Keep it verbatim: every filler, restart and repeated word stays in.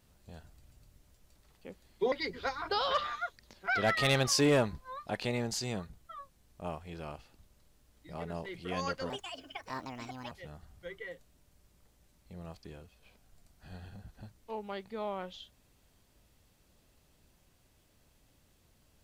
Yeah. Okay. Dude, I can't even see him. I can't even see him. Oh, he's off. He's oh no, he ended up. Oh, never mind. He went off. No. He went off the edge. Oh my gosh.